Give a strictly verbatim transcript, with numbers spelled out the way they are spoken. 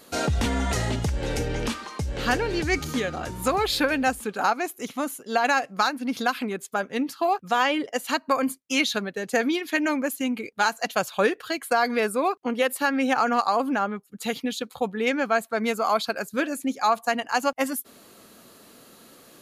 Hallo liebe Kira, so schön, dass du da bist. Ich muss leider wahnsinnig lachen jetzt beim Intro, weil es hat bei uns eh schon mit der Terminfindung ein bisschen, war es etwas holprig, sagen wir so. Und jetzt haben wir hier auch noch aufnahmetechnische Probleme, weil es bei mir so ausschaut, als würde es nicht aufzeichnen. Also es ist